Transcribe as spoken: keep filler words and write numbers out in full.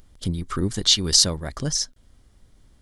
Can you prove that she was so reckless?